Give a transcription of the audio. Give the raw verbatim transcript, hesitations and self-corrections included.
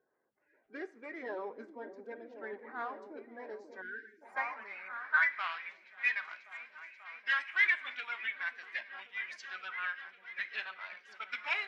This video is going to demonstrate how to administer saline high-volume enemas. There are three different delivery methods that we'll use to deliver the enemas, but the goal